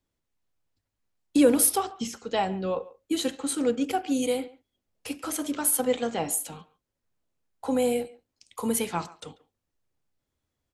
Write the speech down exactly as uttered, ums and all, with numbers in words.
Io non sto discutendo, io cerco solo di capire che cosa ti passa per la testa, come, come sei fatto.